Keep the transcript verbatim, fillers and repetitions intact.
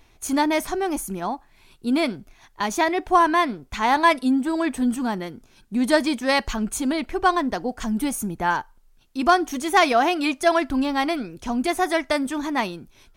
지난해 서명했으며 이는 아시안을 포함한 다양한 인종을 존중하는 뉴저지주의 방침을 표방한다고 강조했습니다. 이번 주지사 여행 일정을 동행하는 경제사절단 중 하나인